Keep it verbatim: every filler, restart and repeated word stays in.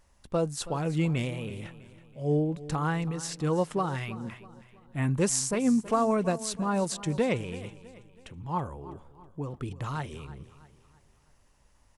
Buds while ye may, old time is still a-flying, and this same flower that smiles today, tomorrow will be dying.